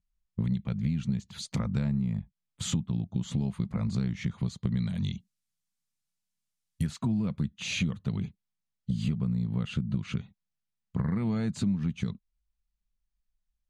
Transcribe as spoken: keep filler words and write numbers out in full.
В неподвижность, в страдание, в сутолоку слов и пронзающих воспоминаний. Эскулапы чертовы! Ебаные ваши души! Прорывается мужичок.